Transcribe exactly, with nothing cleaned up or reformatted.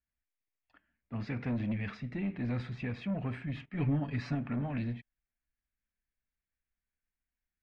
Dans certaines universités, des associations refusent purement et simplement les étudiants.